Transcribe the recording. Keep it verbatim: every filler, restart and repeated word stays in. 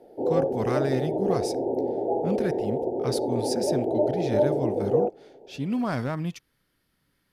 corporale riguroase. Între timp, ascunsesem cu grijă revolverul și nu mai aveam nici